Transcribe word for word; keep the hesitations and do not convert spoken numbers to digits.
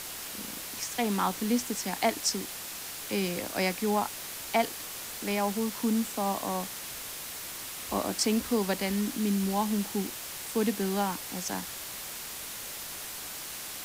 ekstremt meget på listetager altid. Øh, og jeg gjorde alt, hvad jeg overhovedet kunne for at, at, at tænke på, hvordan min mor hun kunne få det bedre. Altså,